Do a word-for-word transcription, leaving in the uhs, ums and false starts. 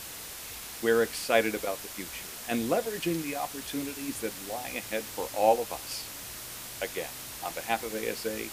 We're excited about the future and leveraging the opportunities that lie ahead for all of us. Again, on behalf of A S A,